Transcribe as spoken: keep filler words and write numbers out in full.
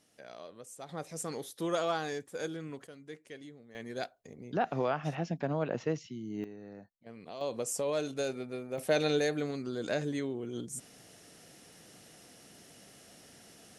آه، بس احمد حسن اسطوره قوي، يعني اتقال انه كان دكه ليهم يعني، لا يعني. لا هو احمد حسن كان هو الاساسي. كان اه بس هو ال- ده, ده, ده, ده فعلا لعب لمن- للاهلي والز...